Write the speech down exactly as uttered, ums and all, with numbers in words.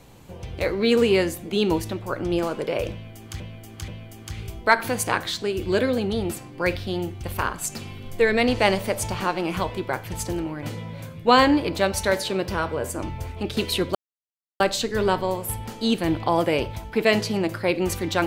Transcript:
It really is the most important meal of the day. Breakfast actually literally means breaking the fast. There are many benefits to having a healthy breakfast in the morning. One, it jumpstarts your metabolism and keeps your blood sugar levels even all day, preventing the cravings for junk